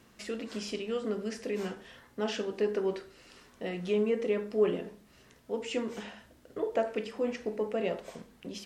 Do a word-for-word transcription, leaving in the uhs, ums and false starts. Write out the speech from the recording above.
Все-таки серьезно выстроена наша вот эта вот геометрия поля. В общем, ну так потихонечку по порядку.